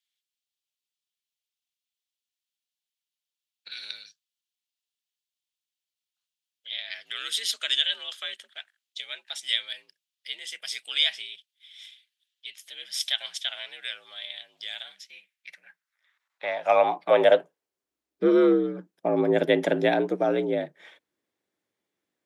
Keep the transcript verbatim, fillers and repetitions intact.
Hmm. Ya dulu sih suka dengerin lo-fi itu Kak, cuman pas zaman ini sih pasti kuliah sih gitu, tapi sekarang sekarang ini udah lumayan jarang sih gitu kan. Kayak kalau mau nyeret hmm, kalau mau nyerjain kerjaan tuh paling ya